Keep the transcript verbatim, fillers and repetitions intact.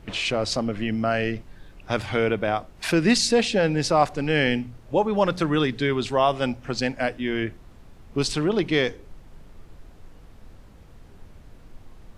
which uh, some of you may have heard about. For this session this afternoon, what we wanted to really do was, rather than present at you, was to really get